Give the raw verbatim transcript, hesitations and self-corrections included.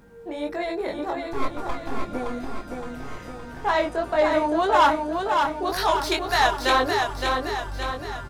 นี้ก็ยังเห็นทำผิดใครจะไปรู้ล่ะว่าเขาคิดแบบนั้น